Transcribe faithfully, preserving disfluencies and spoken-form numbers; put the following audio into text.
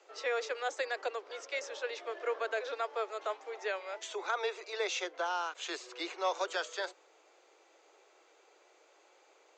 Dzisiaj osiemnastej na Konopnickiej słyszeliśmy próbę, także na pewno tam pójdziemy. Słuchamy w ile się da wszystkich, no chociaż często